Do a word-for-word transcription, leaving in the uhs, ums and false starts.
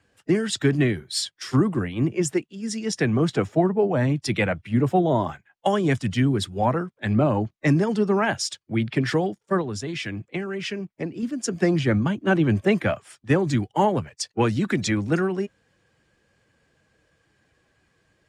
There's good news. TruGreen is the easiest and most affordable way to get a beautiful lawn. All you have to do is water and mow, and they'll do the rest. Weed control, fertilization, aeration, and even some things you might not even think of. They'll do all of it, while you can do literally